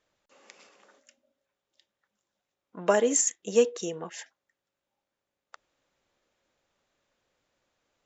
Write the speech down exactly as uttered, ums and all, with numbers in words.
борис якимов